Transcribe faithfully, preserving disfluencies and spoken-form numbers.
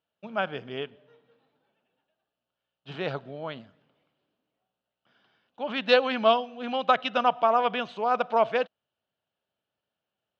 Muito mais vermelho. De vergonha. Convidei o irmão, o irmão está aqui dando a palavra abençoada, profética.